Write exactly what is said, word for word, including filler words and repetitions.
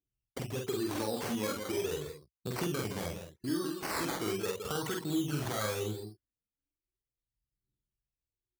To get the result you are getting. Okay then, guys, here's the perfectly designed